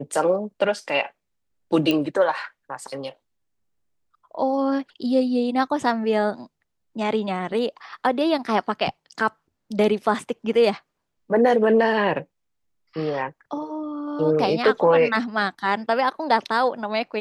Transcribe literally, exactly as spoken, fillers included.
kenceng, terus kayak puding gitulah rasanya. Oh iya iya, ini aku sambil nyari-nyari. Oh dia yang kayak pakai cup dari plastik gitu ya? Benar-benar. Iya. Oh, hmm, kayaknya aku kue... pernah makan, tapi aku nggak tahu namanya kue